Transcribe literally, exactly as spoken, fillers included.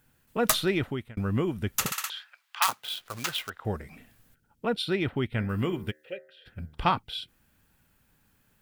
Let's see if we can remove the clicks and pops from this recording. Let's see if we can remove the clicks and pops.